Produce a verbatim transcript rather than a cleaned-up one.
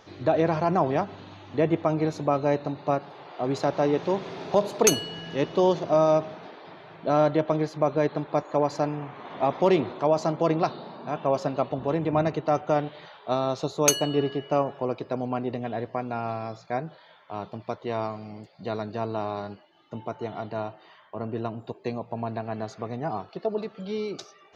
daerah Ranau ya. Dia dipanggil sebagai tempat uh, wisata iaitu hot spring, iaitu uh, uh, dia panggil sebagai tempat kawasan uh, Poring, kawasan Poring lah, uh, kawasan Kampung Poring, di mana kita akan uh, sesuaikan diri kita kalau kita mau mandi dengan air panas kan, uh, tempat yang jalan-jalan, tempat yang ada orang bilang untuk tengok pemandangan dan sebagainya. Uh, kita boleh pergi